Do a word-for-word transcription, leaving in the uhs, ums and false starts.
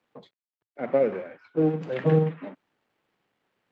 I apologize.